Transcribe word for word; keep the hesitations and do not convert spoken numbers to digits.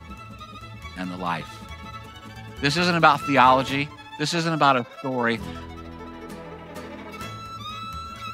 and the life. This isn't about theology. This isn't about a story.